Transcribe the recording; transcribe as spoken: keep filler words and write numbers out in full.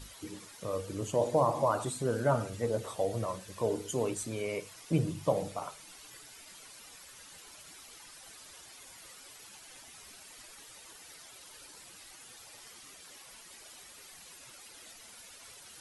呃，比如说画画，就是让你这个头脑能够做一些运动吧。